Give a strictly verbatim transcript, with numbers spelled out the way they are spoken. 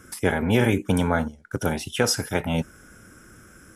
сфера меры и понимания, которая сейчас сохраняет